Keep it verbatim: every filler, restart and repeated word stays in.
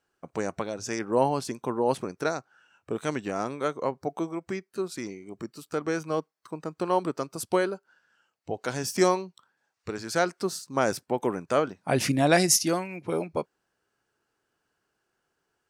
podían pagar seis rojos, cinco rojos por entrada. Pero en cambio llevaban a, a pocos grupitos, y grupitos tal vez no con tanto nombre, tanta espuela, poca gestión, precios altos, más poco rentable. Al final la gestión fue un papel.